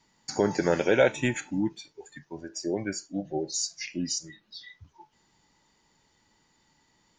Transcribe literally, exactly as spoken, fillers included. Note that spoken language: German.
So konnte man relativ gut auf die Position des U-Boots schließen.